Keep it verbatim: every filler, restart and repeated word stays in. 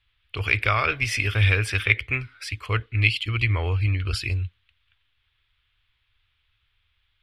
Doch egal, wie sie ihre Hälse reckten, sie konnten nicht über die Mauer hinübersehen.